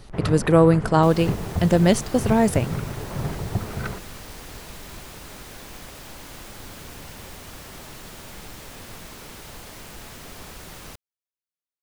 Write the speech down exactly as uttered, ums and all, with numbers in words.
It was growing cloudy, and a mist was rising.